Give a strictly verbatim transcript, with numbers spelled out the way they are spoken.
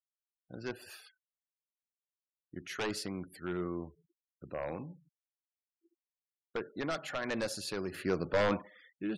as if you're tracing through the bone. But you're not trying to necessarily feel the bone. You're